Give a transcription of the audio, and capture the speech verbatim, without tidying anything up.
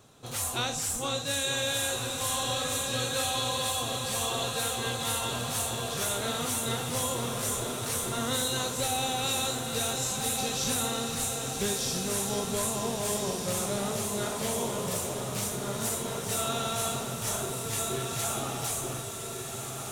از خودت مار جدا تا دم من جرم نکن، من ازت دست میکشم بشنو و باورم نکن. من ازت